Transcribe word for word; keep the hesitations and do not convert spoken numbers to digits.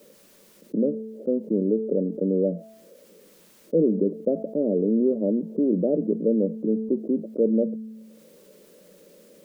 Mest Ølgekspert Erling Johan Solberg ved Norsk institutt for mest